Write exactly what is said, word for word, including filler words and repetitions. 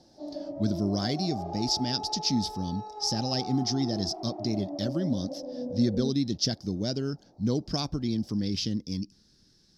With a variety of base maps to choose from, satellite imagery that is updated every month, the ability to check the weather, know property information, and